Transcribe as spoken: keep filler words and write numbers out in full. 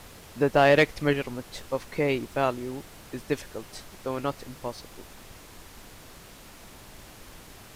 The direct measurement of K value is difficult, though not impossible.